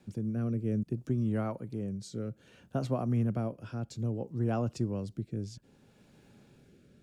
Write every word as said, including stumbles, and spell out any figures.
Then now and again they'd bring you out again. So that's what I mean about hard to know what reality was, because